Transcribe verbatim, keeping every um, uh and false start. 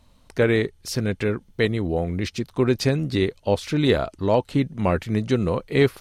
সাক্ষাৎকারে senator Penney Wong নিশ্চিত করেছেন যে অস্ট্রেলিয়া লকহিড মার্টিনের জন্য এফ